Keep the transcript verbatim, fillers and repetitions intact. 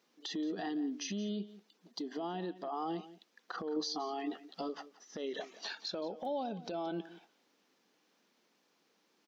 two m g divided by cosine of theta. So all I've done